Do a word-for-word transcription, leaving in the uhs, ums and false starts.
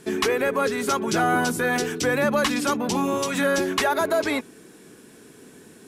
Fais les positions pour danser, fais les positions pour bouger. Viens quand t'as